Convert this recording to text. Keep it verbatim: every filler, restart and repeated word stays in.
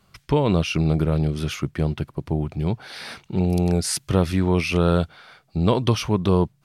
po naszym nagraniu w zeszły piątek po południu sprawiło, że no, doszło do